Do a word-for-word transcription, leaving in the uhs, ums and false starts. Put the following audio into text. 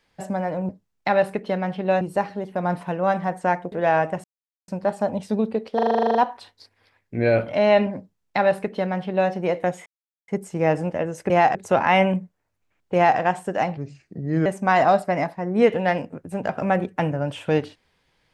dass man dann irgendwie, aber es gibt ja manche Leute, die sachlich, wenn man verloren hat, sagt, oder das und das hat nicht so gut geklappt. Ja. Ähm, aber es gibt ja manche Leute, die etwas hitziger sind. Also es gibt ja so einen, der rastet eigentlich jedes Mal aus, wenn er verliert, und dann sind auch immer die anderen schuld.